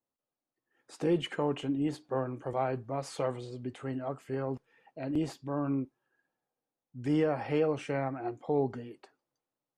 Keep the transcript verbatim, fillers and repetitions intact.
Stagecoach and Eastbourne provide bus services between Uckfield and Eastbourne via Hailsham and Polegate.